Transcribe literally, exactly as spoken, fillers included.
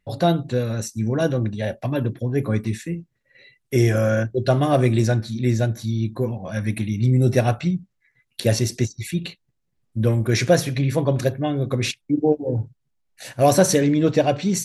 importante euh, à ce niveau-là. Donc, il y a pas mal de progrès qui ont été faits. Et euh, notamment avec les anti, les anticorps, avec les- l'immunothérapie, qui est assez spécifique. Donc, je ne sais pas ce qu'ils font comme traitement, comme chimio. Alors ça, c'est l'immunothérapie,